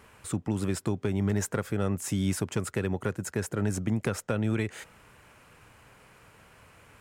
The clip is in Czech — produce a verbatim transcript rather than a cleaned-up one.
Suplu z vystoupení ministra financí z Občanské demokratické strany Zbyňka Stanjury.